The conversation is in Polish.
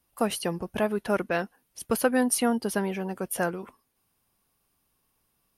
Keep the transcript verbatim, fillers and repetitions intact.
"Kością poprawił torbę, sposobiąc ją do zamierzonego celu."